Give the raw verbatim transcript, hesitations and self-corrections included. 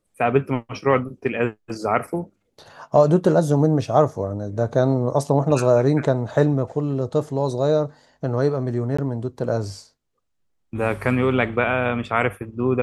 فقابلت مشروع دوت الأز، عارفه؟ اه، دوت الأز مين مش عارفه؟ يعني ده كان اصلا واحنا صغيرين كان حلم كل طفل وهو صغير انه يبقى مليونير من دوت الأز. ده كان يقول لك بقى مش عارف الدودة